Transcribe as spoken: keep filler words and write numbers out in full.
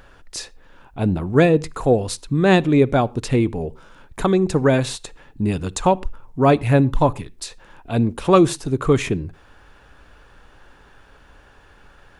and the red coursed madly about the table, coming to rest near the top right-hand pocket and close to the cushion.